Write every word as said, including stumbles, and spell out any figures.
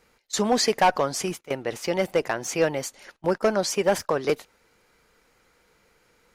Su música consiste en versiones de canciones muy conocidas con letras